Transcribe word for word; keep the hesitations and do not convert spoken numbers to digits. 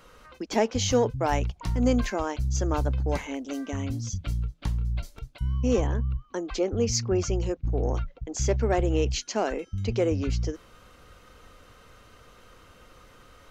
We take a short break and then try some other paw handling games. Here, I'm gently squeezing her paw and separating each toe to get her used to the